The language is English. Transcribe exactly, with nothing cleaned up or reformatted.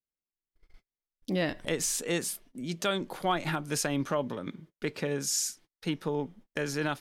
Yeah. It's, it's, you don't quite have the same problem because people, there's enough